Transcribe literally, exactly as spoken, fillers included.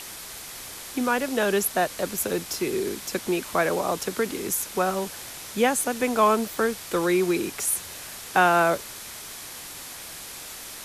You might have noticed that episode two took me quite a while to produce. Well, yes, I've been gone for three weeks. Uh,